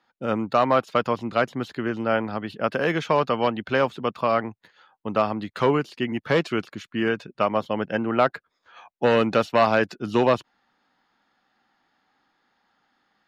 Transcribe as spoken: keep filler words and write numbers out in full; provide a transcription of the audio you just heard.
Ähm, damals, zweitausenddreizehn müsste es gewesen sein, habe ich R T L geschaut, da wurden die Playoffs übertragen und da haben die Colts gegen die Patriots gespielt, damals noch mit Andrew Luck und das war halt sowas